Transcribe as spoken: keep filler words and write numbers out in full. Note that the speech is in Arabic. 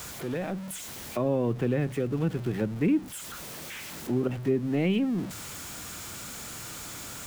طلعت اه طلعت يا دوبك اتغديت ورحت نايم.